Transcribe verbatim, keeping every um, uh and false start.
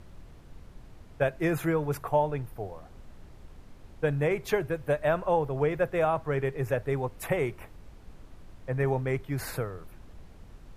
that Israel was calling for. The nature, that the M O, the way that they operated is that they will take and they will make you serve.